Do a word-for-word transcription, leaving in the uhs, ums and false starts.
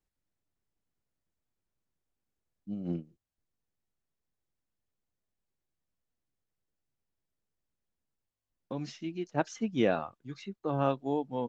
음, 음식이 잡식이야. 육식도 하고 뭐